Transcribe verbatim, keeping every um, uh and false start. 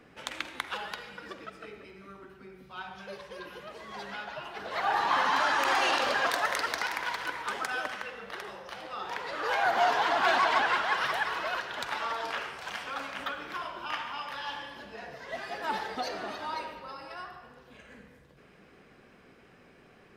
I think this can take anywhere between five minutes and two and a half hours. I'm going to have to take a pill. Hold on. uh, Sonny, Sonny, how, how, how bad is this? Take a bite, will ya?